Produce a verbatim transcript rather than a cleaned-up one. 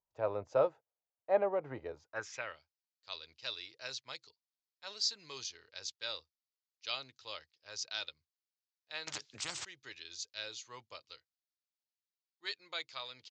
Talents of Anna Rodriguez as Sarah, Colin Kelly as Michael, Allison Moser as Belle, John Clark as Adam, and Jeffrey Bridges as Roe Butler. Written by Colin Kelly.